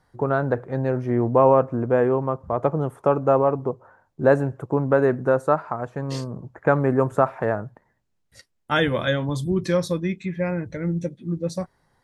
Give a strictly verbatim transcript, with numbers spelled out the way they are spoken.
يكون عندك انرجي وباور لباقي يومك. فاعتقد ان الفطار ده برضو لازم تكون بادئ بده صح عشان تكمل اليوم صح يعني. ايوه ايوه مظبوط يا صديقي، فعلا الكلام اللي انت بتقوله ده صح.